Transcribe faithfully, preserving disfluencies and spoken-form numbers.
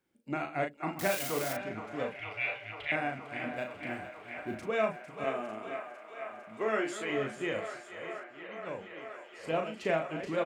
Now, I, I'm got to go down to the twelfth. And, and that time. The twelfth uh, verse says this. Here you go. Seventh chapter, twelfth